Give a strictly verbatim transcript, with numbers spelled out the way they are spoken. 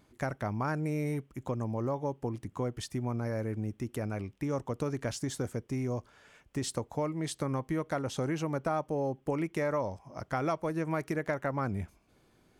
Καρκαμάνη, οικονομολόγο, πολιτικό επιστήμονα, ερευνητή και αναλυτή, ορκωτό δικαστή στο εφετείο της Στοκχόλμης, τον οποίο καλωσορίζω μετά από πολύ καιρό. Καλό απόγευμα, κύριε Καρκαμάνη.